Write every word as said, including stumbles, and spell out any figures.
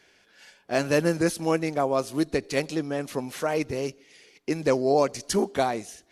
And then in this morning, I was with the gentleman from Friday in the ward, two guys.